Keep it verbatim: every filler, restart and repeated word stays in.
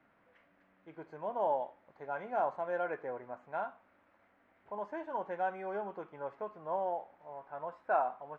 いくつもの手紙が収められておりますが、この聖書の手紙を読む時の一つの楽しさ、面